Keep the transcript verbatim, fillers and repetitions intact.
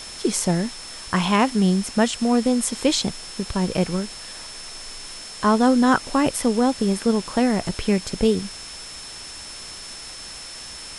"Thank you, sir. I have means much more than sufficient," replied Edward, although not quite so wealthy as little Clara appeared to be.